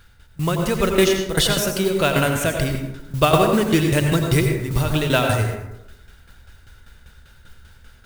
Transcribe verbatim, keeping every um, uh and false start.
मध्य प्रदेश प्रशासकीय कारणांसाठी बावन्न जिल्ह्यांमध्ये विभागलेला आहे।